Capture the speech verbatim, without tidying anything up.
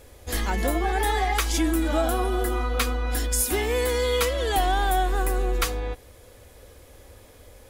I don't wanna let you go, sweet love.